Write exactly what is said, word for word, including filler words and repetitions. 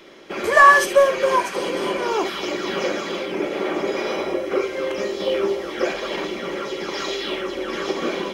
Blaster, blaster,